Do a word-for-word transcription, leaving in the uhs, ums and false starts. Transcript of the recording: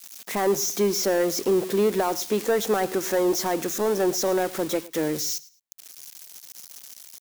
Transducers include loudspeakers, microphones, hydrophones, and sonar projectors.